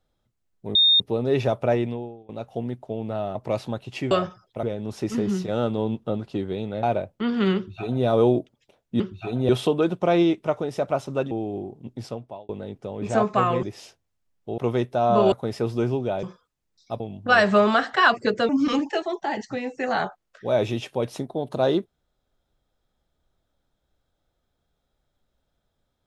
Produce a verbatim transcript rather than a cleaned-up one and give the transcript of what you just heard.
Vou planejar pra ir no, na Comic Con na próxima que tiver. Pra, não sei se é esse Uhum. ano ou ano que vem, né? Cara, Uhum. genial. Eu, eu, genial. Eu sou doido pra ir pra conhecer a Praça da Liberdade em São Paulo, né? Então Em já São Paulo. aproveito eles. Vou aproveitar Boa. conhecer os dois lugares. Tá bom, Vai, mas, vamos marcar, porque eu tô com muita vontade de conhecer lá. ué, a gente pode se encontrar aí